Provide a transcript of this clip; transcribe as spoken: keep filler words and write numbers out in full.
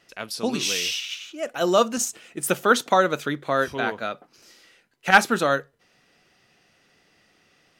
Absolutely. Holy shit. I love this. It's the first part of a three-part Ooh. backup. Casper's art.